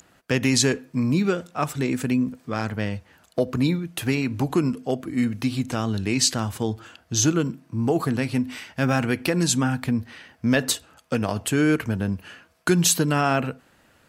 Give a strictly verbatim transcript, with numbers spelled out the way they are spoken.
bij deze nieuwe aflevering waar wij opnieuw twee boeken op uw digitale leestafel zullen mogen leggen en waar we kennis maken met een auteur, met een kunstenaar,